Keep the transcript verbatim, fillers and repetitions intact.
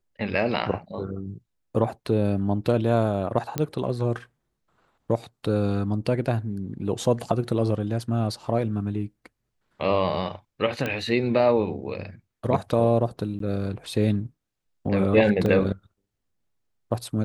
القلعة، رحت اه. رحت منطقة اللي هي رحت حديقة الأزهر. رحت منطقة كده اللي قصاد حديقة الأزهر اللي هي اسمها صحراء المماليك. اه اه، رحت الحسين بقى و... و... رحت اه رحت ال- الحسين. طب ورحت جامد أوي. رحت اسمه